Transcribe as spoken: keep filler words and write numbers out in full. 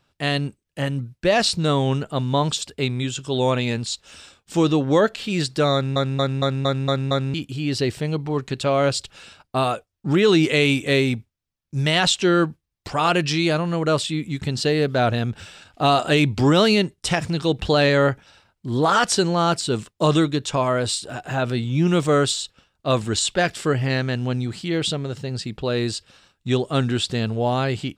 and and best known amongst a musical audience for the work he's done. He is a fingerboard guitarist, uh, really a a master prodigy. I don't know what else you, you can say about him. Uh, a brilliant technical player. Lots and lots of other guitarists have a universe of respect for him, and when you hear some of the things he plays, you'll understand why. He